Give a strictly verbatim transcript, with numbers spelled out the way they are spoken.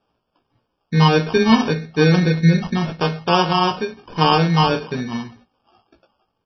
Malzinger ist Sohn des Münchner Stadtbeirates Karl Malzinger.